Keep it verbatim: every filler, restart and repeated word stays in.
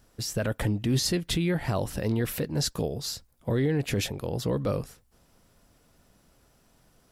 that are conducive to your health and your fitness goals, or your nutrition goals, or both,